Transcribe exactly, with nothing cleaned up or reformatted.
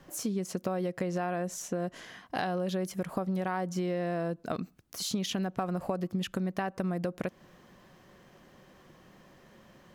Це той, який зараз лежить в Верховній Раді, точніше, напевно, ходить між комітетами і допрацює.